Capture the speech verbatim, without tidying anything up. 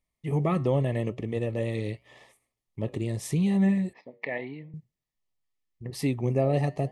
derrubadona, né? No primeiro ela é uma criancinha, né? Só que aí no segundo ela já tá